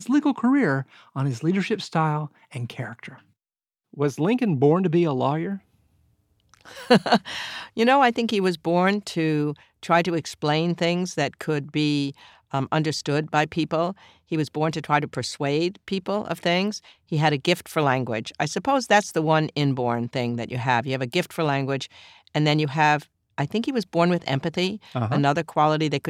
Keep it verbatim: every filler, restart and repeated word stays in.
legal career on his leadership style and character. Was Lincoln born to be a lawyer? You know, I think he was born to try to explain things that could be um, understood by people. He was born to try to persuade people of things. He had a gift for language. I suppose that's the one inborn thing that you have. You have a gift for language, and then you have, I think he was born with empathy, uh-huh. another quality that could